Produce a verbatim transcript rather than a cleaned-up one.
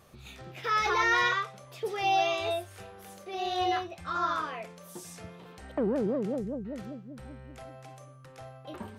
Color, twist, spin, arts. It's